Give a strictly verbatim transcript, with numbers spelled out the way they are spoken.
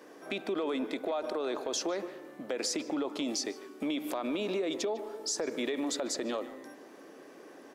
Capítulo veinticuatro de Josué, versículo quince. Mi familia y yo serviremos al Señor.